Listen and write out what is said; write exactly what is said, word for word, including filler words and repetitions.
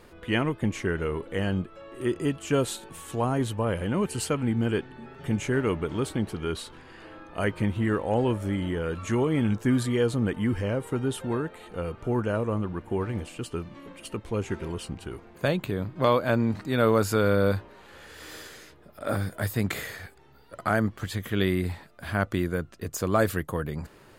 piano concerto, and it, it just flies by. I know it's a seventy-minute concerto, but listening to this, I can hear all of the uh, joy and enthusiasm that you have for this work uh, poured out on the recording. It's just a just a pleasure to listen to. Thank you. Well, and you know, as a, uh, I think I'm particularly happy that it's a live recording.